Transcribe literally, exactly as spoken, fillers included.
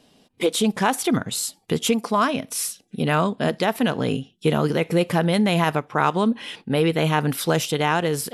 pitching customers, pitching clients, you know, uh, definitely, you know, they, they come in, they have a problem. Maybe they haven't fleshed it out as,